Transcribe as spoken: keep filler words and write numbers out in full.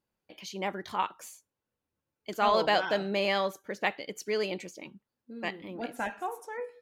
because she never talks. It's all oh, about wow. the male's perspective. It's really interesting. Mm. But anyways. What's that called? Sorry?